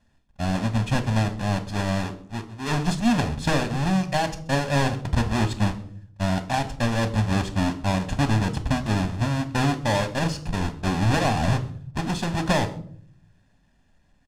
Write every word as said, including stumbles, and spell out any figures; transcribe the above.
Uh, you can check them out at, uh, or just email Sarah at me at L L Pogorski, uh, at L L Pogorski on Twitter. That's P A V O R S K O Y. Or just simply call